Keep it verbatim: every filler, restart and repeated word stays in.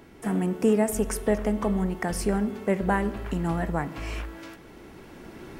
La mentira, sí, experta en comunicación verbal y no verbal.